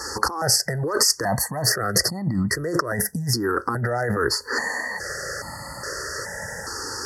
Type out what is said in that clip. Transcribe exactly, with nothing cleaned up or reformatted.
costs, and what steps restaurants can do to make life easier on drivers.